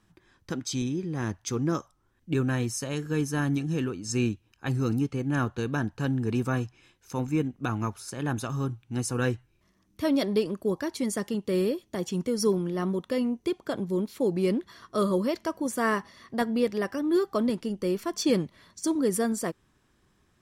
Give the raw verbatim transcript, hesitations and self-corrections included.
thậm chí là trốn nợ. Điều này sẽ gây ra những hệ lụy gì, ảnh hưởng như thế nào tới bản thân người đi vay? Phóng viên Bảo Ngọc sẽ làm rõ hơn ngay sau đây. Theo nhận định của các chuyên gia kinh tế, tài chính tiêu dùng là một kênh tiếp cận vốn phổ biến ở hầu hết các quốc gia, đặc biệt là các nước có nền kinh tế phát triển, giúp người dân giải